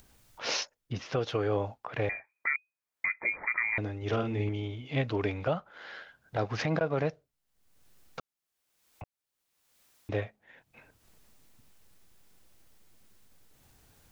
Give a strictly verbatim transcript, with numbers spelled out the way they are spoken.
있어줘요. 그래. 나는 이런 의미의 노래인가? 라고 생각을 했는데,